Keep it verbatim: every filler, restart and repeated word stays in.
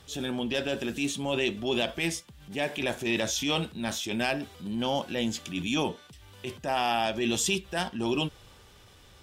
en el Mundial de Atletismo de Budapest, ya que la Federación Nacional no la inscribió. Esta velocista logró un